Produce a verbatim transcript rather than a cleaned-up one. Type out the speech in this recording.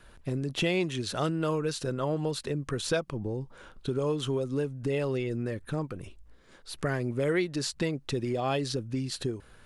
and the change is unnoticed and almost imperceptible to those who have lived daily in their company, sprang very distinct to the eyes of these two.